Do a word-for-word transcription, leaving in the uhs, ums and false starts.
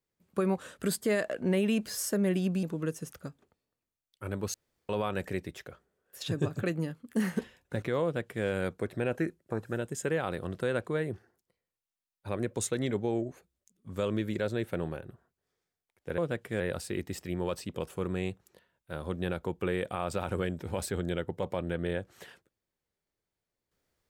pojmu. Prostě nejlíp se mi líbí publicistka. A nebo seriálová nekritička. Třeba, klidně. Tak jo, tak pojďme na, ty, pojďme na ty seriály. Ono to je takovej, hlavně poslední dobou, velmi výrazný fenomén. Které tak asi i ty streamovací platformy hodně nakoply a zároveň toho asi hodně nakopla pandemie.